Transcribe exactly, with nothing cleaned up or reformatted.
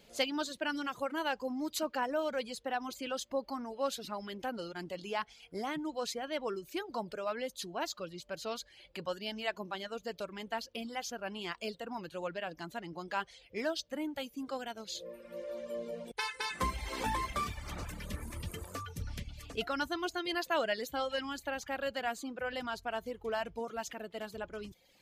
Seguimos esperando una jornada con mucho calor. Hoy esperamos cielos poco nubosos, aumentando durante el día la nubosidad de evolución con probables chubascos dispersos que podrían ir acompañados de tormentas en la serranía. El termómetro volverá a alcanzar en Cuenca los treinta y cinco grados. Y conocemos también hasta ahora el estado de nuestras carreteras sin problemas para circular por las carreteras de la provincia.